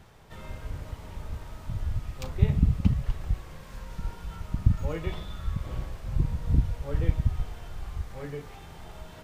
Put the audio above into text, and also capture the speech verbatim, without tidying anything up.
Okay, hold it, hold it, hold it.